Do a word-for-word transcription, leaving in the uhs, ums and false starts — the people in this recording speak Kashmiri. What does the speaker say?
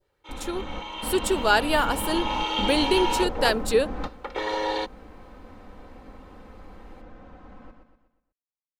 چھُ سُہ چھُ واریاہ اَصٕل بِلڈِنٛگ چھِ تَمچہِ